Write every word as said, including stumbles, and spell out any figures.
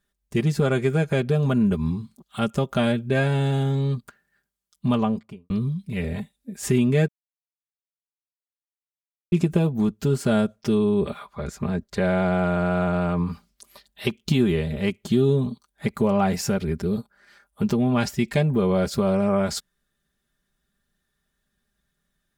Jadi suara kita kadang mendem atau kadang melengking, ya, sehingga kita butuh satu apa semacam E Q ya, E Q equalizer gitu, untuk memastikan bahwa suara